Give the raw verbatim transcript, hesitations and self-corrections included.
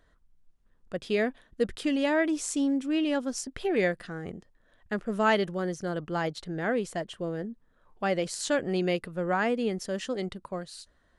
But here the peculiarity seemed really of a superior kind, and provided one is not obliged to marry such women, why they certainly make a variety in social intercourse.